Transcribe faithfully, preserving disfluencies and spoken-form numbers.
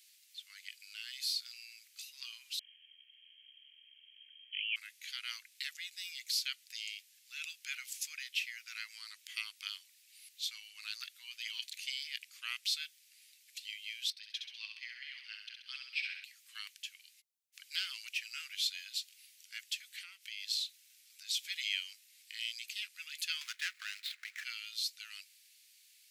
So I get nice and close. I'm going to cut out everything except the little bit of footage here that I want to pop out. So when I let go of the Alt key, it crops it. If you use the tool up here, you'll have to uncheck your crop tool. But now what you notice is I have two copies of this video, and you can't really tell the difference because they're on